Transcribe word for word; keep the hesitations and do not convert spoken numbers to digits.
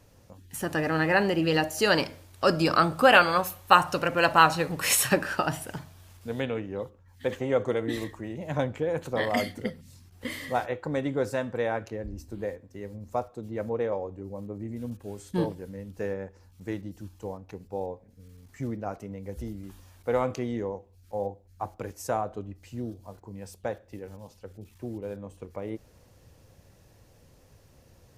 È stata una grande rivelazione. Oddio, ancora non ho fatto proprio la pace con questa cosa. Nemmeno io, perché io ancora vivo qui, anche tra l'altro. Ma è come dico sempre anche agli studenti, è un fatto di amore e odio. Quando vivi in un posto mm. ovviamente vedi tutto anche un po' più in lati negativi, però anche io ho apprezzato di più alcuni aspetti della nostra cultura, del nostro paese.